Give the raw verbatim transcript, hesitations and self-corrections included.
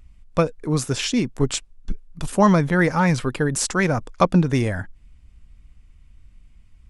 But it was the sheep which, before my very eyes, were carried straight up, up into the air.